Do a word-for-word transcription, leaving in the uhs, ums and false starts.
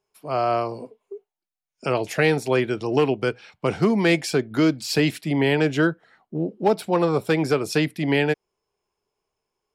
uh, and I'll translate it a little bit, but who makes a good safety manager? What's one of the things that a safety manager